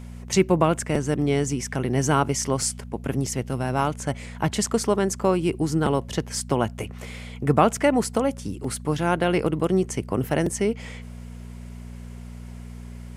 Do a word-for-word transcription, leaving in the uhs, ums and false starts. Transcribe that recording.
Tři pobaltské země získaly nezávislost po první světové válce a Československo ji uznalo před sto lety. K baltskému století uspořádali odborníci konferenci,